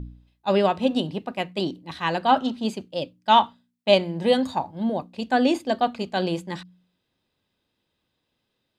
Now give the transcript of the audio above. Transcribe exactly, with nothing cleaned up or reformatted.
อวัยวะเพศหญิงที่ปกตินะคะแล้วก็ อี พี สิบเอ็ดก็เป็นเรื่องของหมวกคลิตอริสแล้วก็คลิตอริสนะคะ